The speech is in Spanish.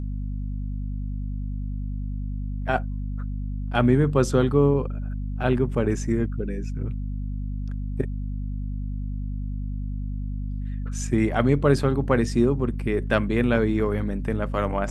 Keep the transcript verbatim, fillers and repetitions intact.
A, a mí me pasó algo, algo parecido con eso. Sí, a mí me pareció algo parecido porque también la vi obviamente en la farmacia.